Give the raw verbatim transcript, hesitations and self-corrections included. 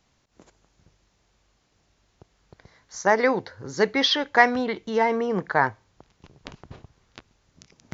салют запиши камиль и аминка